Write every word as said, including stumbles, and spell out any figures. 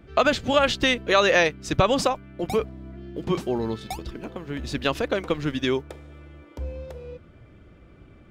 Ah bah je pourrais acheter. Regardez, hey, c'est pas beau ça. On peut... On peut... Oh lolo, c'est très bien comme jeu. C'est bien fait quand même comme jeu vidéo.